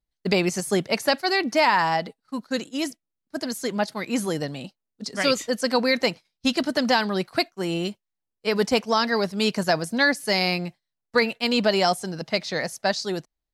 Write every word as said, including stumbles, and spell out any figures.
the babies to sleep, except for their dad, who could ease put them to sleep much more easily than me. Which, right. So it's, it's like a weird thing. He could put them down really quickly. It would take longer with me because I was nursing. Bring anybody else into the picture, especially with